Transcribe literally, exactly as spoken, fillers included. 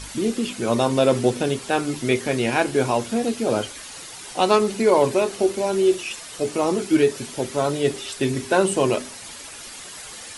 Yetişmiyor. Adamlara botanikten mekaniğe her bir haltı öğretiyorlar. Adam gidiyor orada toprağını yetiş, toprağını üretip, toprağını yetiştirdikten sonra